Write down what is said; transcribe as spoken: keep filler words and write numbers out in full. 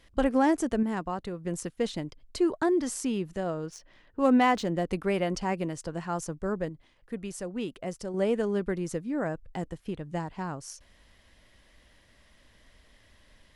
but a glance at the map ought to have been sufficient to undeceive those who imagined that the great antagonist of the House of Bourbon could be so weak as to lay the liberties of Europe at the feet of that house.